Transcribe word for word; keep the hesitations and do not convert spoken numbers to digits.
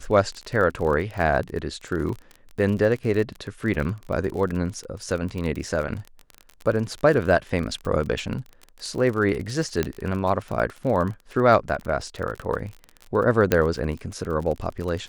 Northwest Territory had, it is true, been dedicated to freedom by the Ordinance of seventeen eighty-seven, but in spite of that famous prohibition, slavery existed in a modified form throughout that vast territory, wherever there was any considerable population.